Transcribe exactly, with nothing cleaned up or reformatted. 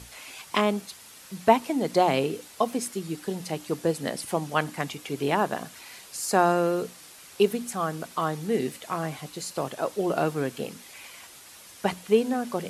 And back in the day, obviously you couldn't take your business from one country to the other. So every time I moved, I had to start all over again. But then I got